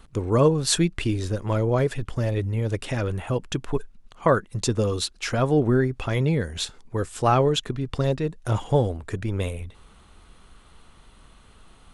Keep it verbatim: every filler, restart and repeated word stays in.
The row of sweet peas that my wife had planted near the cabin helped to put heart into those travel-weary pioneers. Where flowers could be planted, a home could be made.